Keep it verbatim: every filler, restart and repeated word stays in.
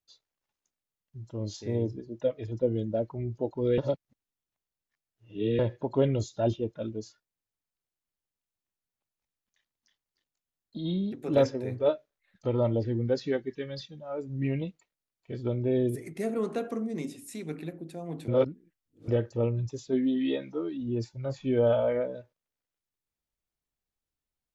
Entonces, eso, ta- eso también da como un poco de, eh, un poco de nostalgia, tal vez. Qué Y la potente. segunda, perdón, la segunda ciudad que te mencionaba es Múnich, que es donde, Sí, te iba a preguntar por Múnich, sí, porque lo he escuchado mucho. donde actualmente estoy viviendo y es una ciudad